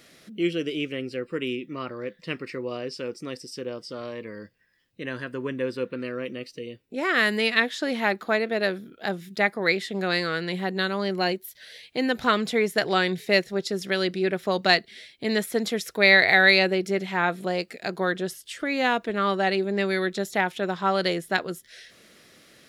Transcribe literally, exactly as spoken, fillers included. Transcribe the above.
Usually the evenings are pretty moderate temperature-wise, so it's nice to sit outside or, you know, have the windows open there right next to you. Yeah, and they actually had quite a bit of, of decoration going on. They had not only lights in the palm trees that line Fifth, which is really beautiful, but in the center square area, they did have like a gorgeous tree up and all that, even though we were just after the holidays. That was